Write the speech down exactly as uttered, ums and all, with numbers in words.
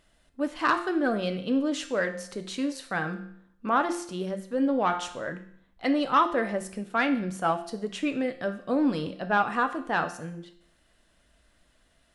With half a million English words to choose from, modesty has been the watchword, and the author has confined himself to the treatment of only about half a thousand.